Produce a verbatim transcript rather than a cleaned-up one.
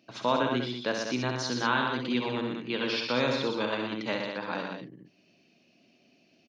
erforderlich, dass die nationalen Regierungen ihre Steuersouveränität behalten.